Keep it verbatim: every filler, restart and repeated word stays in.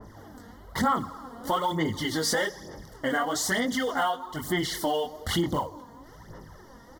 Come, follow me, Jesus said, and I will send you out to fish for people.